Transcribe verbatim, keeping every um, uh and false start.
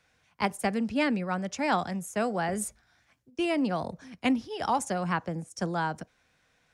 At seven p.m., you were on the trail, and so was Daniel. And he also happens to love